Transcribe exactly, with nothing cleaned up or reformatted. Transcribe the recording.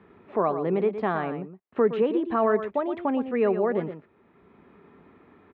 For a limited time, for J D Power twenty twenty-three award and